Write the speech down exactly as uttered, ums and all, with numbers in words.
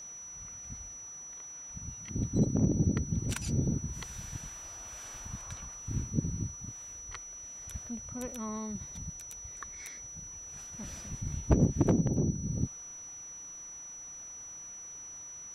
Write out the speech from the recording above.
And put it on.